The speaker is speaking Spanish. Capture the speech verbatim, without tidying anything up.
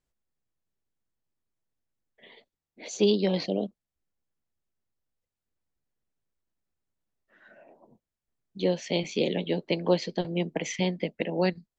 Sí, yo eso lo yo sé, cielo, yo tengo eso también presente, pero bueno.